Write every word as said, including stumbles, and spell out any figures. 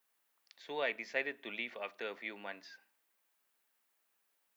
so I decided to leave after a few months